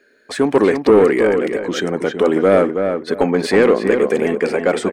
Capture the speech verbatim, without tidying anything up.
Por la historia y las discusiones de actualidad, se convencieron de que tenían que sacar su